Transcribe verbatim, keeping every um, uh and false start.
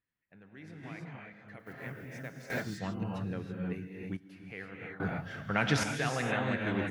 And the reason why I covered every step is that we want them to know that they, we care about them. We're not just selling them like we would